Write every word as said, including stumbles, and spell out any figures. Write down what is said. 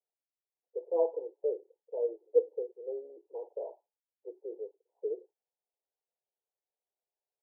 The Falcon fleet carries Victor Lee Marquette, which is a fleet.